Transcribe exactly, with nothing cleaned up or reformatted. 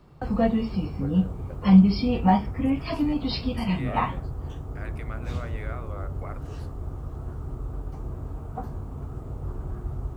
부과될 수 있으니 반드시 마스크를 착용해 주시기 바랍니다. Al que más le va llegado a cuartos.